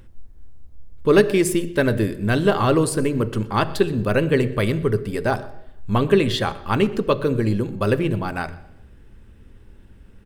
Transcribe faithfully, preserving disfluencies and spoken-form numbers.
புலகேசி தனது நல்ல ஆலோசனை மற்றும் ஆற்றலின் வரங்களைப் பயன்படுத்தியதால் மங்களேஷா அனைத்து பக்கங்களிலும் பலவீனமானார்.